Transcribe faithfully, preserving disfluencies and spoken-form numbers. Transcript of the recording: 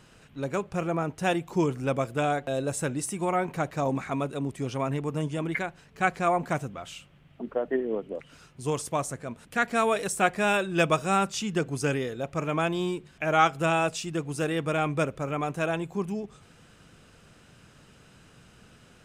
لەگەڵ پەرلەمانتاری کورد لە بەغدا لەسەر لیستی گۆڕان کاکاو محەممەد ئەم و توێژەوان هەیە بۆ دەنگی ئەمریکا. کاکاوام کاتت باش. زۆر سپاس دەکەم. کاکاوە ئێستاکە لە بەغا چی دەگوزارێ لە پەرلەمانی عێراقدا چی دەگوزارێ بەرامبەر پەرلەمانتارانی کورد و